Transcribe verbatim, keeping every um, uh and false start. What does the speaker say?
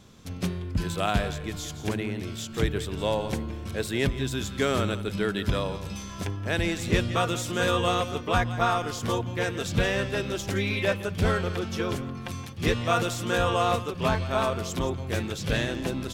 His eyes get squinty and he's straight as a log as he empties his gun at the dirty dog. And he's hit by the smell of the black powder smoke and the stand in the street at the turn of a joke. Hit by the smell of the black powder smoke and the stand in the